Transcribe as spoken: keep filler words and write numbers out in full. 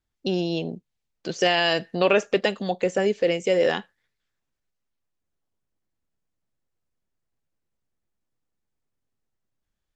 y, o sea, no respetan como que esa diferencia de edad.